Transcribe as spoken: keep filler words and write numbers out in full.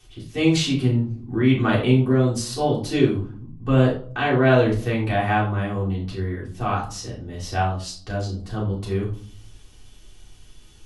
She thinks she can read my ingrown soul, too, but I rather think I have my own interior thoughts that Miss Alice doesn't tumble to.